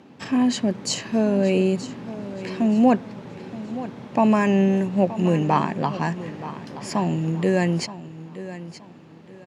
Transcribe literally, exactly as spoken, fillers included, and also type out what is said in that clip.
ค่าชดเชยทั้งหมดประมาณ หกหมื่น บาทเหรอคะสองเดือน